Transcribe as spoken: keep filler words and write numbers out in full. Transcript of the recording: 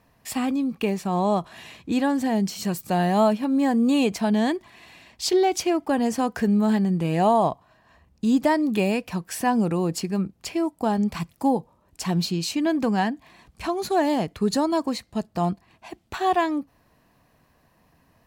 사님께서 이런 사연 주셨어요. 현미 언니, 저는 실내 체육관에서 근무하는데요. 이 단계 격상으로 지금 체육관 닫고 잠시 쉬는 동안 평소에 도전하고 싶었던 해파랑